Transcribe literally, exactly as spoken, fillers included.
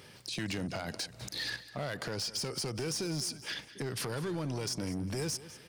It's huge impact. All right, Chris. So, so this is, for everyone listening, this